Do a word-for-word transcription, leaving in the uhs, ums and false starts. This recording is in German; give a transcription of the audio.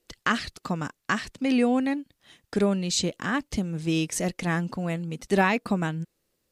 acht Komma acht Millionen, chronische Atemwegserkrankungen mit drei Komma